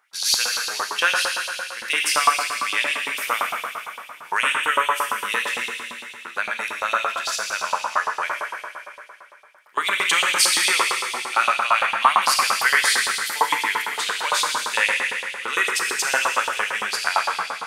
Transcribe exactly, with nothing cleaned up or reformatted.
Set for just date songs that can be anything from Rain Girl from Yeti, Lemonade Love, just send that all our way. We're going to be joined in the studio uh, by Mama Scale very soon. Before we do, of course, there are questions today related to the title of their newest album.